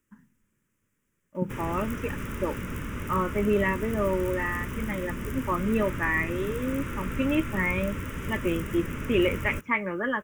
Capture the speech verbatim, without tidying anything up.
Ồ, có lắm chị ạ. Kiểu, ờ, tại vì là bây giờ là trên này là cũng có nhiều cái phòng fitness này, là cái cái tỷ lệ cạnh tranh nó rất là